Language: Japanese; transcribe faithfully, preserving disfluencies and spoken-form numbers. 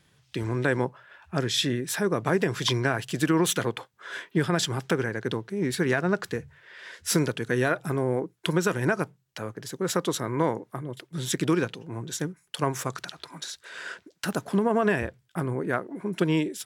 という問題もあるし、最後はバイデン夫人が引きずり下ろすだろうという話もあったぐらいだけど、それやらなくて済んだというか、やあの止めざるを得なかったわけですよ。これは佐藤さんのあの分析通りだと思うんですね。トランプファクターだと思うんです。ただこのままね、あのいや本当に